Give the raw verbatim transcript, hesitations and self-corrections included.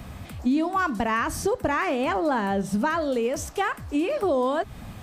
E um abraço para elas, Valesca e Rô.